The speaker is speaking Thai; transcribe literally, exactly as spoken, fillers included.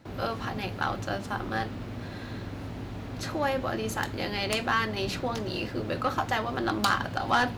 เออแผนกเราจะสามารถช่วยบริษัทยังไงได้บ้างในช่วงนี้คือเบลก็เข้าใจว่ามันลำบากแต่ว่า